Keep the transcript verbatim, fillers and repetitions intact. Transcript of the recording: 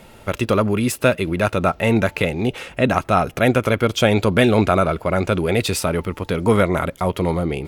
Partito Laburista e guidata da Enda Kenny è data al trentatré per cento, ben lontana dal quarantadue per cento necessario per poter governare autonomamente.